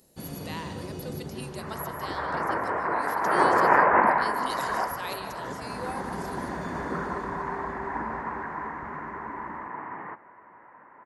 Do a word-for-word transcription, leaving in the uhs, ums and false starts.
bad. Like, I'm so fatigued, I must have failed. It's like, no, are you fatigued? It's just what society tells you you are.